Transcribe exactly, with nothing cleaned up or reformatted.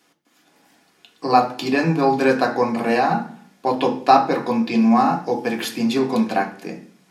L'adquirent del dret a conrear pot optar per continuar o per extingir el contracte.